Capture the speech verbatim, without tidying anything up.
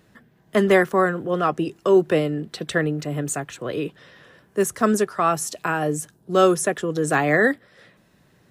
and therefore will not be open to turning to him sexually. This comes across as low sexual desire,